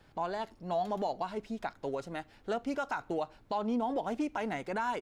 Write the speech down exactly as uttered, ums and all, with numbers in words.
ตอนแรกน้องมาบอกว่าให้พี่กักตัวใช่ไหมแล้วพี่ก็กักตัวตอนนี้น้องบอกให้พี่ไปไหนก็ได้